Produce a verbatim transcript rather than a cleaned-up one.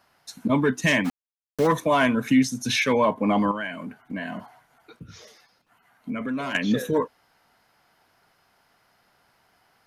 Number ten. Fourth line refuses to show up when I'm around now. Number nine. The four...